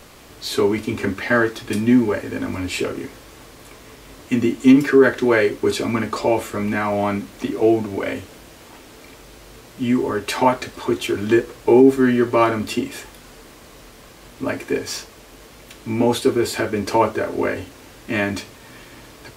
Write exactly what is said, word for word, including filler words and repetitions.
so we can compare it to the new way that I'm going to show you. In the incorrect way, which I'm going to call from now on the old way, you are taught to put your lip over your bottom teeth, like this. Most of us have been taught that way, and the